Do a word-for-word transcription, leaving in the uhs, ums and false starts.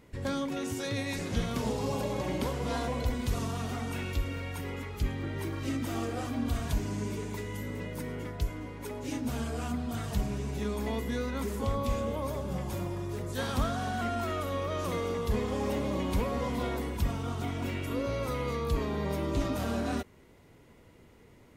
Help me say Jehovah Imaramai, Imaramai. You're more beautiful, Jehovah.